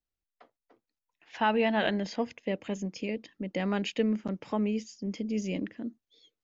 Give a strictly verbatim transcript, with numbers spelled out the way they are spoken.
Fabian hat eine Software präsentiert, mit der man Stimmen von Promis synthetisieren kann.